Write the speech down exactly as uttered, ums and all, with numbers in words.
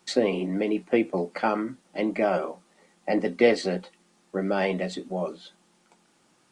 seen many people come and go, and the desert remained as it was.